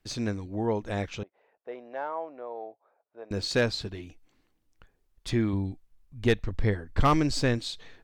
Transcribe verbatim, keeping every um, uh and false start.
in the world, actually, they now know the necessity to get prepared. Common sense